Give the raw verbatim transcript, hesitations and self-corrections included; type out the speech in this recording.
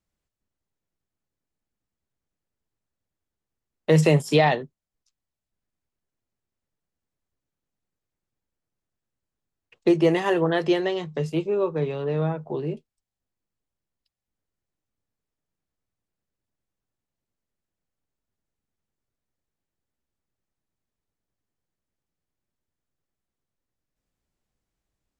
Esencial. ¿Y tienes alguna tienda en específico que yo deba acudir?